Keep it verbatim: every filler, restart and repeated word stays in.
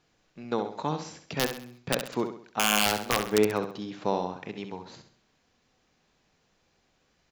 No, cause canned pet food are not very healthy for animals.